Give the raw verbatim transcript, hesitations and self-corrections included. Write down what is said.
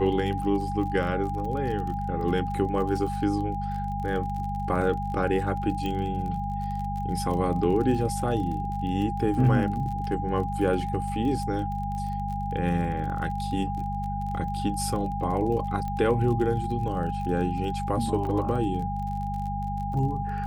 eu lembro os lugares, não lembro, cara. Eu lembro que uma vez eu fiz um... né, parei rapidinho em, em Salvador e já saí. E teve uma uhum. época, teve uma viagem que eu fiz, né? É, aqui, aqui de São Paulo até o Rio Grande do Norte. E aí a gente passou Boa. pela Bahia.